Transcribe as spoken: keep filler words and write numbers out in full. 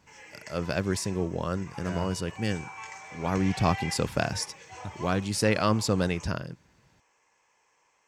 of every single one, and yeah. I'm always like, man, why were you talking so fast? Why did you say um so many times?